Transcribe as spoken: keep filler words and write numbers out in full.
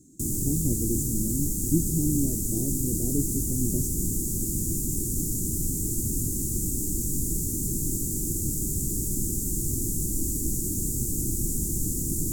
Freiheitslichkeiten, die kamen ja nur dadurch zustande, dass